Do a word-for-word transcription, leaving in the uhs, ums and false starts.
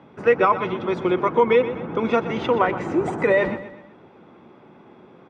legal que a gente vai escolher para comer. Então já deixa o like, se inscreve.